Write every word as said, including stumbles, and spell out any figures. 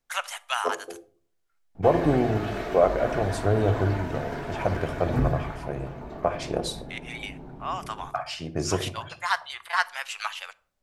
أكلة بتحبها عادة؟ برضو أكلة مصرية، كل مفيش حد بيختلف عنها حرفيا. محشي أصلا. إيه هي؟ آه طبعا. محشي بالذات. المحشي أو في المحشي. حد في حد ما يحبش المحشي يا باشا؟